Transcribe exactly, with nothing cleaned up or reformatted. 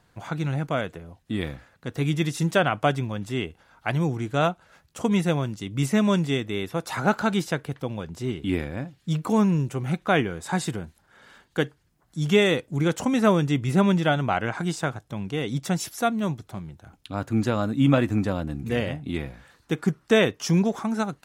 확인을 해봐야 돼요. 예. 그러니까 대기질이 진짜 나빠진 건지 아니면 우리가 초미세먼지, 미세먼지에 대해서 자각하기 시작했던 건지 예. 이건 좀 헷갈려요. 사실은. 그러니까 이게 우리가 초미세먼지, 미세먼지라는 말을 하기 시작했던 게 이천십삼 년부터입니다. 아 등장하는 이 말이 등장하는 게. 네. 예. 근데 그때 중국 황사가